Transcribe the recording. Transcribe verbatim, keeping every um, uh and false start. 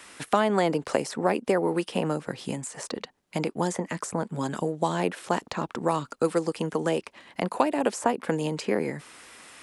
A fine landing place right there where we came over, he insisted. And it was an excellent one, a wide, flat-topped rock overlooking the lake and quite out of sight from the interior.